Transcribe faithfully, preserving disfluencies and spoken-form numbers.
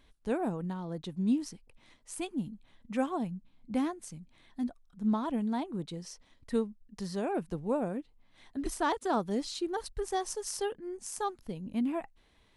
thorough knowledge of music, singing, drawing, dancing, and the modern languages to deserve the word. And besides all this, she must possess a certain something in her